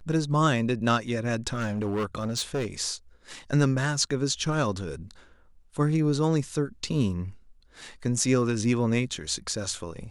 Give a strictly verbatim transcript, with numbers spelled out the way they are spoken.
but his mind had not yet had time to work on his face and the mask of his childhood, for he was only thirteen, concealed his evil nature successfully.